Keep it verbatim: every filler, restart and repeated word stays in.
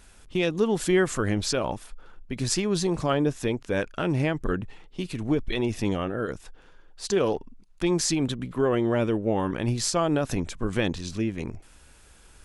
He had little fear for himself, because he was inclined to think that, unhampered, he could whip anything on earth. Still, things seemed to be growing rather warm, and he saw nothing to prevent his leaving.